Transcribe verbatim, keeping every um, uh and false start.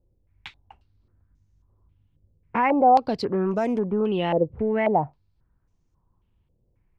Hande wakkati ɗum ɓandu duniyaru fu wela.